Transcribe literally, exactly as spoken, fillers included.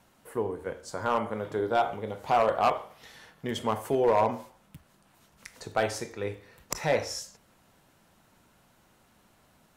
floor with it. So how I'm going to do that, I'm going to power it up and use my forearm to basically test